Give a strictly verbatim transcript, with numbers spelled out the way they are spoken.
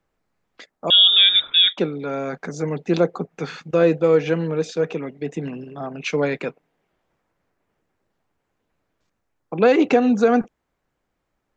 اه اكل آه، كان زي ما قلت لك كنت في دايت بقى والجيم، لسه واكل وجبتي من آه، من شويه كده. والله كان زي ما انت